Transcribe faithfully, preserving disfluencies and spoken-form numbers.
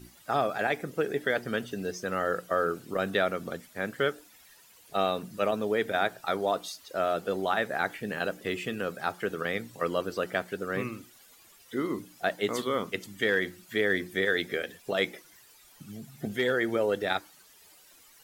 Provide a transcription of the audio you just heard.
Oh, and I completely forgot to mention this in our, our rundown of my Japan trip. Um, but on the way back, I watched uh, the live action adaptation of After the Rain, or Love is Like After the Rain. Mm. Ooh, uh, it's how's that? It's very, very, very good. Like, very well adapted.